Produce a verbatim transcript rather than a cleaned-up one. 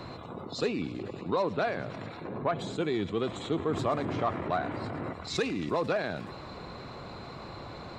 C. Rodan. Crush cities with its supersonic shock blast. C. Rodan.